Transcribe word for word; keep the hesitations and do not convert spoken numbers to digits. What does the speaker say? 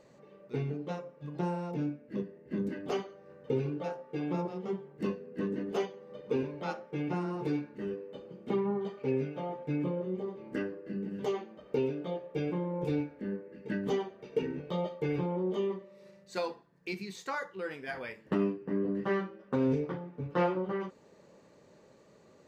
So if you start learning that way,